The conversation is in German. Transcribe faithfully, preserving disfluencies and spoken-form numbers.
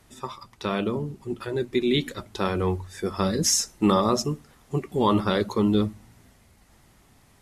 Fachabteilung und eine Belegabteilung für Hals-, Nasen- und Ohrenheilkunde.